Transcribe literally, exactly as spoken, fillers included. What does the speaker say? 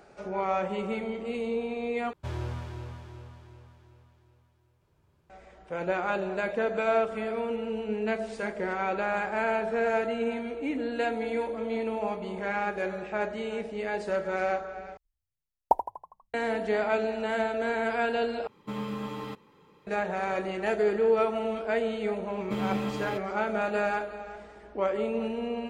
أفواههم إن فلعلك باخع نفسك على آثارهم إن لم يؤمنوا بهذا الحديث أسفا جعلنا ما على الأرض لها لنبلوهم أيهم أحسن عملا وإن